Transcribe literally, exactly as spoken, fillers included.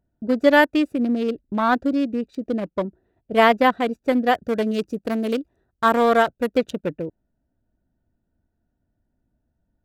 ഗുജറാത്തി സിനിമയിൽ മാധുരി ദീക്ഷിത്തിനൊപ്പം രാജാ ഹരിശ്ചന്ദ്ര തുടങ്ങിയ ചിത്രങ്ങളിൽ അറോറ പ്രത്യക്ഷപ്പെട്ടു.